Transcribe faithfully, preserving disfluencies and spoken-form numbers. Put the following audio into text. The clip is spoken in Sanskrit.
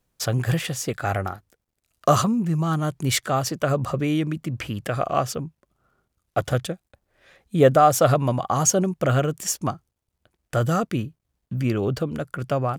सङ्घर्षस्य कारणात् अहं विमानात् निष्कासितः भवेयमिति भीतः आसम्, अथ च यदा सः मम आसनं प्रहरति स्म तदापि विरोधं न कृतवान्।